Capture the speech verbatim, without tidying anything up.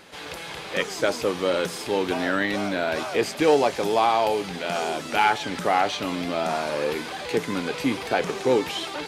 excessive uh, sloganeering. Uh, it's still like a loud uh, bash 'em, crash 'em, uh, kick 'em in the teeth type approach.